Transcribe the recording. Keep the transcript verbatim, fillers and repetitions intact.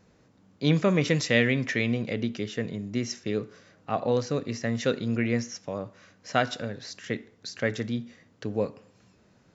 information sharing training education in this field are also essential ingredients for such a strategy to work